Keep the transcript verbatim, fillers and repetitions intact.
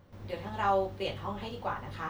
เดี๋ยวทางเราเปลี่ยนห้องให้ดีกว่านะคะ